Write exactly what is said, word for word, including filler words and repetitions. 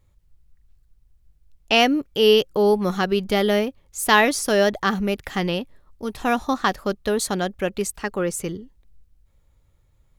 M A অ' মহাবিদ্যালয় sir Syed Ahmed খানে ওঠৰ শ সাতসত্তৰ চনত প্ৰতিষ্ঠা কৰিছিল।